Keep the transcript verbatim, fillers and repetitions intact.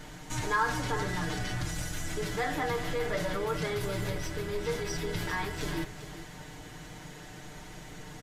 Analysis fundamental is well connected by the roads and road extreme, music district and city.